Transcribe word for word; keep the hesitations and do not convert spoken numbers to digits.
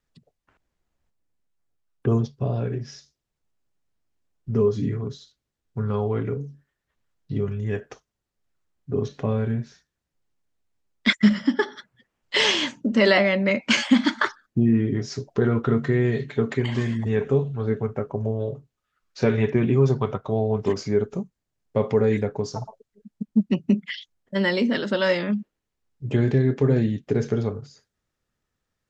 Dos padres, dos hijos, un abuelo y un nieto. Dos padres Te la gané. y eso, pero creo que, creo que el del nieto no se cuenta como, o sea, el nieto y el hijo se cuenta como juntos, ¿cierto? Va por ahí la cosa. Analízalo, solo dime. Yo diría que por ahí tres personas.